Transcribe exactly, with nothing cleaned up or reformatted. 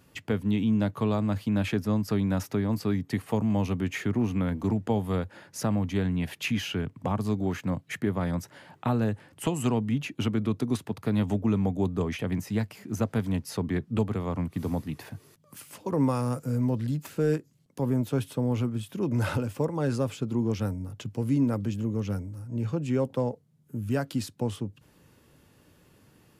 pewnie i na kolanach, i na siedząco, i na stojąco, i tych form może być różne, grupowe, samodzielnie, w ciszy, bardzo głośno śpiewając. Ale co zrobić, żeby do tego spotkania w ogóle mogło dojść? A więc jak zapewniać sobie dobre warunki do modlitwy? Forma modlitwy, powiem coś, co może być trudne, ale forma jest zawsze drugorzędna, czy powinna być drugorzędna. Nie chodzi o to, w jaki sposób